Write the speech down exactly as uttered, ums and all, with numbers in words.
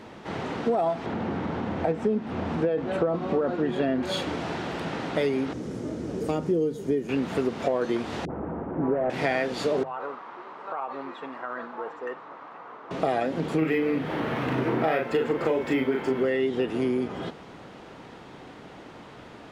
Well, I think that Trump represents a populist vision for the party that has a lot of problems inherent with it, uh, including uh, difficulty with the way that he